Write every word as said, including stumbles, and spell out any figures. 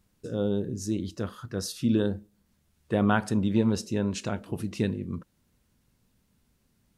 äh, sehe ich doch, dass viele der Märkte, in die wir investieren, stark profitieren eben.